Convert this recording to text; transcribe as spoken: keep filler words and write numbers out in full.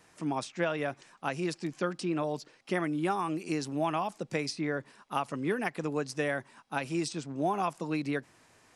from Australia. Uh, he is through thirteen holes. Cameron Young is one off the pace here uh, from your neck of the woods there. Uh, he is just one off the lead here.